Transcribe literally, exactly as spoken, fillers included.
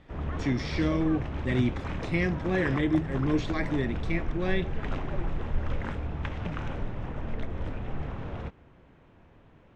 to show that he can play, or maybe, or most likely that he can't play.